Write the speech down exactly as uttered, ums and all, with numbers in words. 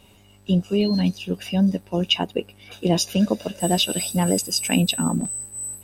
Incluye una introducción de Paul Chadwick y las cinco portadas originales de Strange Armor.